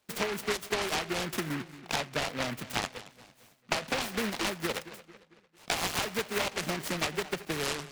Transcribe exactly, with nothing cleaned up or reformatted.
Told this story, I guarantee you, I've got one to top it. My point being, I get it. I, I get the apprehension, I get the fear,